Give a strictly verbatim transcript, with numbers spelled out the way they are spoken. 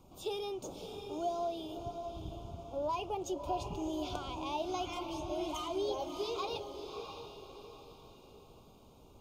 didn't really like when she pushed me high. I like it was sweet. I didn't